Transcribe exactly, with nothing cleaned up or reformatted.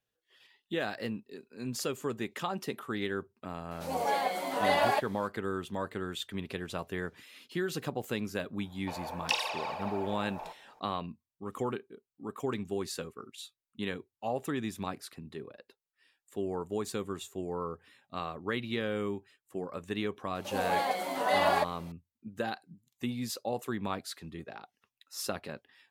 Yeah, and and so for the content creator, uh, you know, healthcare marketers, marketers, communicators out there, here's a couple things that we use these mics for. Number one, um, record, recording voiceovers. You know, all three of these mics can do it. For voiceovers, for uh, radio, for a video project, um, that these all three mics can do that. Second,